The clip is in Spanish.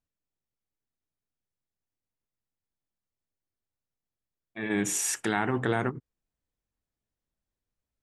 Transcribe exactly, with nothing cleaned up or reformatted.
Es claro, claro.